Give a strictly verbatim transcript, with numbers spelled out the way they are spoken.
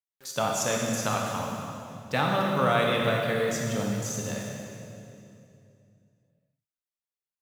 segments dot com. Download a variety of vicarious enjoyments today.